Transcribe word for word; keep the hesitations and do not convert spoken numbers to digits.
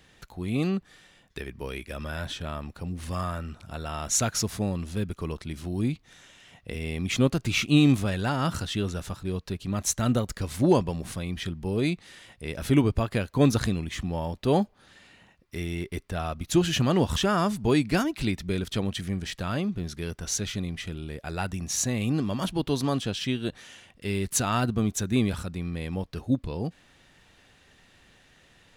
קווין. דויד בוי גם היה שם כמובן על הסקסופון ובקולות ליווי. משנות ה-תשעים ואילך, השיר הזה הפך להיות כמעט סטנדרט קבוע במופעים של בוי, אפילו בפארק הירקון זכינו לשמוע אותו. את הביצוע ששמענו עכשיו, בוי גם הקליט ב-אלף תשע מאות שבעים ושתיים, במסגרת הסשנים של אלאדין סיין, ממש באותו זמן שהשיר צעד במצעדים יחד עם מוט דה הופר.